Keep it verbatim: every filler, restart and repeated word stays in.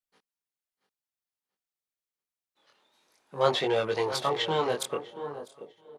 Once we know everything is functional, that's good.